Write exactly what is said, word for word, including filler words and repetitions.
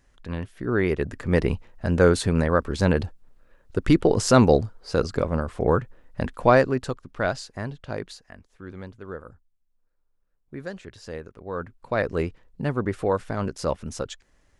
and infuriated the committee and those whom they represented. The people assembled, says Governor Ford, and quietly took the press and types and threw them into the river. We venture to say that the word quietly never before found itself in such